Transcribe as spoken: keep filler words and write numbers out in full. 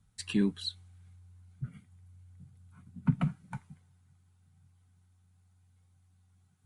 cubes